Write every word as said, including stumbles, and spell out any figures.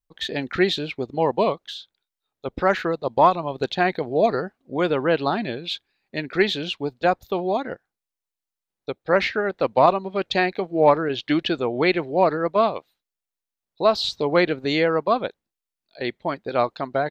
increases with more books, the pressure at the bottom of the tank of water, where the red line is, increases with depth of water. The pressure at the bottom of a tank of water is due to the weight of water above, plus the weight of the air above it, a point that I'll come back